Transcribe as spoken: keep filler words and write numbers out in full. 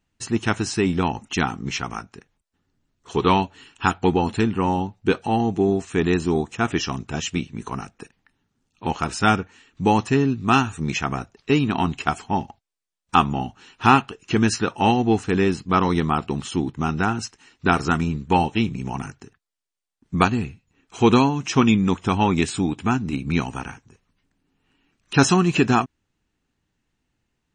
مثل کف سیلاب جمع می شود. خدا حق و باطل را به آب و فلز و کفشان تشبیه می کند. آخر سر باطل محو می شود عین آن کفها، اما حق که مثل آب و فلز برای مردم سودمند است در زمین باقی می ماند. بله، خدا چنین نکته های سودمندی می آورد. کسانی که دعوت